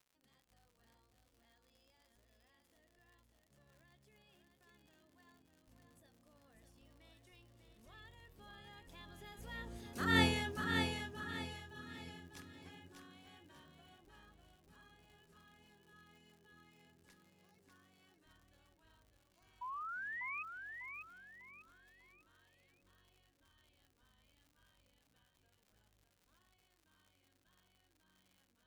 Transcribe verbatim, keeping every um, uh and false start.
At the well, Eliezer asked the girl for a drink from the well. Of course, you may drink water for your camels as well. I am, I am, I am, I am, I am, I am at the well. I am, I am, I am, I am, I am at the well. I am, I am, I am, I am, I am, I am at the well. I am, I am, I am, I am, I am, I am at the well.